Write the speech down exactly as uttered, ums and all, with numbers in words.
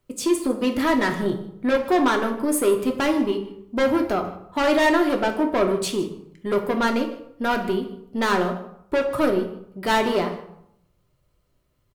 କିଛି ସୁବିଧା ନାହିଁ। ଲୋକମାନଙ୍କୁ ସେଇଥିପାଇଁ ବି ବହୁତ ହଇରାଣ ହେବାକୁ ପଡ଼ୁଛି। ଲୋକମାନେ ନଦୀ, ନାଳ, ପୋଖରୀ, ଗାଡ଼ିଆ